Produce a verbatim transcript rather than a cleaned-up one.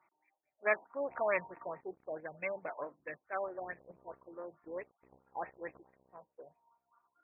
Rasco currently competes as a member of the Southern Intercollegiate Athletics Council.